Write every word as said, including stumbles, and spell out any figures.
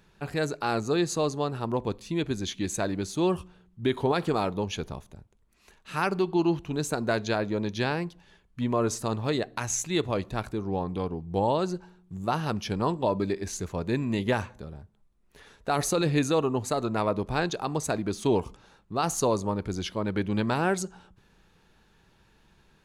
برخی از اعضای سازمان همراه با تیم پزشکی صلیب سرخ به کمک مردم شتافتند. هر دو گروه تونستند در جریان جنگ بیمارستان‌های اصلی پایتخت رواندا رو باز و همچنان قابل استفاده نگه دارند. در سال هزار و نهصد و نود و پنج اما صلیب سرخ و سازمان پزشکان بدون مرز